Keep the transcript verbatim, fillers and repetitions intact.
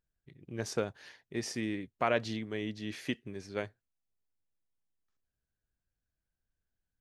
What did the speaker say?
nessa esse paradigma aí de fitness, vai.